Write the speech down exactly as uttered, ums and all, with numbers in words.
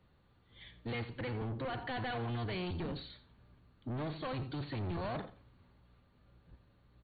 Les preguntó a cada uno de ellos: ¿No soy tu Señor?